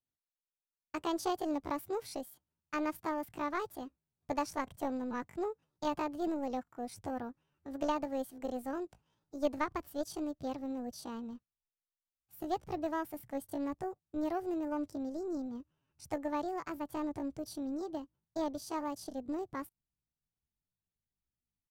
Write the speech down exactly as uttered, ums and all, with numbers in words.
Окончательно проснувшись, она встала с кровати, подошла к темному окну и отодвинула легкую штору, вглядываясь в горизонт, едва подсвеченный первыми лучами. Свет пробивался сквозь темноту неровными ломкими линиями, что говорило о затянутом тучами небе и обещало очередной пас